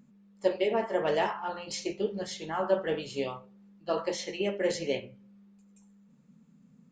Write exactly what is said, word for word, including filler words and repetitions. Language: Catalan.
També va treballar a l'Institut Nacional de Previsió, del que seria president.